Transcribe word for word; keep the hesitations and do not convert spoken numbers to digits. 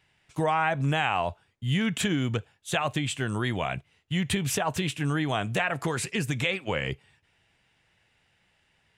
Subscribe now. YouTube Southeastern Rewind. YouTube Southeastern Rewind. That, of course, is the gateway